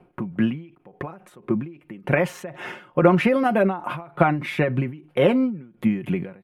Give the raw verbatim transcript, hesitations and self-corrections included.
publik på plats och publikt intresse. Och de skillnaderna har kanske blivit ännu tydligare